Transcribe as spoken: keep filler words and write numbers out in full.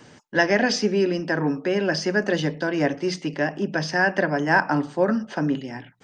La Guerra Civil interrompé la seva trajectòria artística i passà a treballar al forn familiar.